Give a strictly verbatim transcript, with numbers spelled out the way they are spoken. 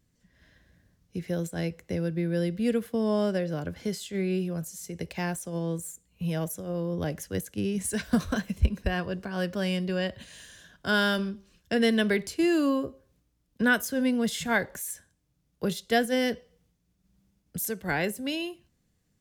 He feels like they would be really beautiful. There's a lot of history. He wants to see the castles. He also likes whiskey, so I think that would probably play into it. Um, and then number two, not swimming with sharks, which doesn't surprise me.